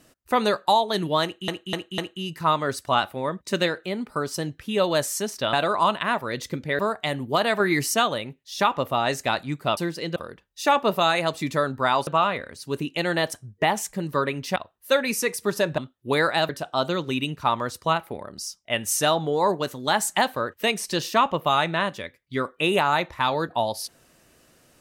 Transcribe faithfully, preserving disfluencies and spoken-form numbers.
From their all-in-one e-commerce platform to their in-person P O S system, better on average compared to and whatever you're selling, Shopify's got you covered. Shopify helps you turn browse buyers with the internet's best converting checkout, thirty-six percent wherever to other leading commerce platforms, and sell more with less effort thanks to Shopify Magic, your A I-powered all.